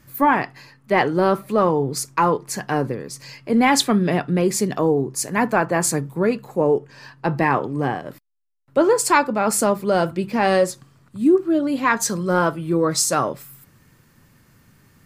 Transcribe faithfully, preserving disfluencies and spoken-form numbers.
front that love flows out to others. And that's from Mason Oates. And I thought that's a great quote about love. But let's talk about self-love, because you really have to love yourself.